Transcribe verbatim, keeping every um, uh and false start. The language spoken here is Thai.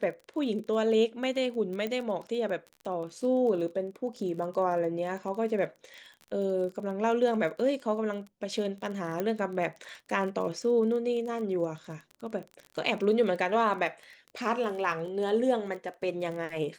แบบผู้หญิงตัวเล็กไม่ได้หุ่นไม่ได้เหมาะที่จะแบบต่อสู้หรือเป็นผู้ขี่มังกรอะไรเนี้ยเขาก็จะแบบเอ่อกำลังเล่าเรื่องแบบเฮ้ยเขากำลังเผชิญปัญหาเรื่องกับแบบการต่อสู้นู่นนี่นั่นอยู่อะค่ะก็แบบก็แอบลุ้นอยู่เหมือนกันว่าแบบพาร์ตหลังๆเนื้อเรื่องมันจะเป็นยังไง